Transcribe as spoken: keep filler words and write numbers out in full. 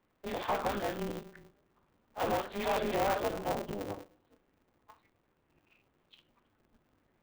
حملني على اختيار هذا الموضوع.